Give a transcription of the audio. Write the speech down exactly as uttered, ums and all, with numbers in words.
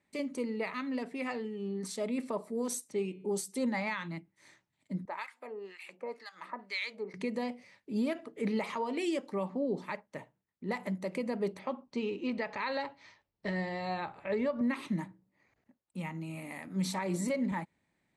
انت اللي عاملة فيها الشريفة في وسط وسطنا يعني. انت عارفة الحكاية لما حد عدل كده يك... اللي حواليه يكرهوه حتى. لا انت كده بتحطي ايدك على آه عيوبنا احنا، يعني مش عايزينها.